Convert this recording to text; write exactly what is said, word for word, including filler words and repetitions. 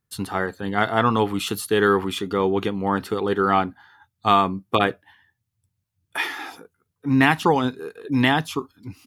this entire thing. I, I don't know if we should stay there or if we should go. We'll get more into it later on. Um, but natural, natural,